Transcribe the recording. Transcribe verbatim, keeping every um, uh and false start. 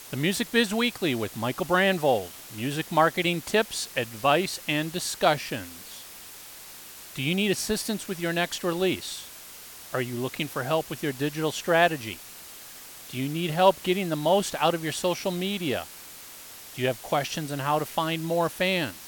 The Music Biz Weekly with Michael Brandvold. Music marketing tips, advice, and discussions. Do you need assistance with your next release? Are you looking for help with your digital strategy? Do you need help getting the most out of your social media? Do you have questions on how to find more fans?